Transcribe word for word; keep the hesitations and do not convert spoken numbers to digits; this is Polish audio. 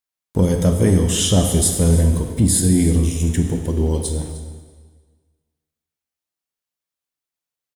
Poeta wyjął z szafy swe rękopisy i rozrzucił po podłodze.